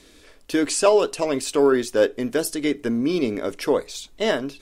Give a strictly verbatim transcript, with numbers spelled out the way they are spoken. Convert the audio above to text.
to excel at telling stories that investigate the meaning of choice, and